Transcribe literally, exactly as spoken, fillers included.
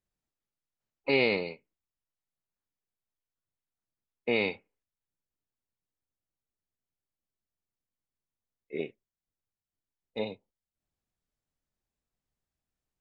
ええ、ええ、ええ、ええ。